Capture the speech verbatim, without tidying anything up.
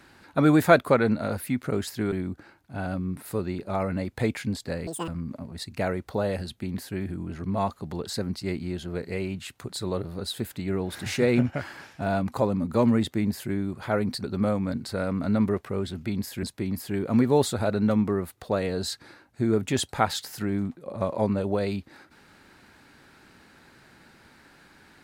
I mean, we've had quite an, a few pros through um, for the R N A Patrons Day. Um, obviously, Gary Player has been through, who was remarkable at seventy-eight years of age, puts a lot of us fifty-year-olds to shame. um, Colin Montgomery's been through, Harrington at the moment. Um, a number of pros have been through, been through. And we've also had a number of players who have just passed through uh, on their way